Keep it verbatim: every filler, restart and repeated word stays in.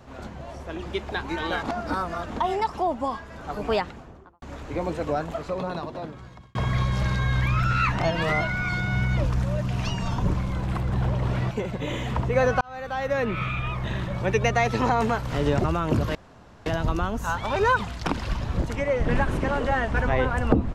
Sa gitna. Gitna. Ah, ay, nako ba? Ako, kuya. Ikaw magsaguan? Sa unahan ako, tol. Ayun mo. Sige, tatawa na tayo dun. Muntik na tayo sa mama. Ayun, Kamangs. Okay ka lang, Kamangs? Ah, okay lang. Sige, relax ka lang dyan. Para okay. Ano mo?